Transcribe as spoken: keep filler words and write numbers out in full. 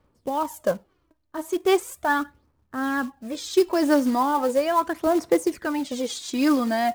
disposta a se testar, a vestir coisas novas. Aí ela tá falando especificamente de estilo, né?